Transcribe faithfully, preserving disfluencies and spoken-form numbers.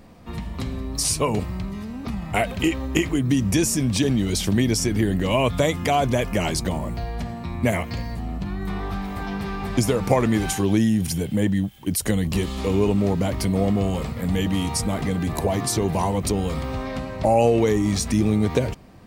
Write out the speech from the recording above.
So I, it, it would be disingenuous for me to sit here and go, oh, thank God that guy's gone. Now, is there a part of me that's relieved that maybe it's going to get a little more back to normal and, and maybe it's not going to be quite so volatile and always dealing with that?